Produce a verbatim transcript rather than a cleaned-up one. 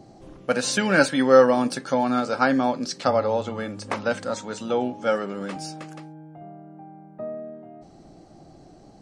But as soon as we were around the corner, the high mountains covered all the wind and left us with low variable winds.